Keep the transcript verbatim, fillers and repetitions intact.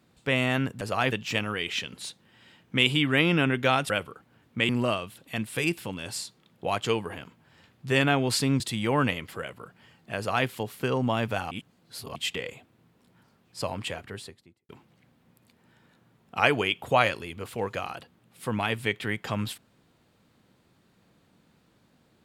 span as I the generations. May he reign under God's forever. May love and faithfulness watch over him. Then I will sing to your name forever, as I fulfill my vow each day. Psalm chapter sixty-two. I wait quietly before God, for my victory comes from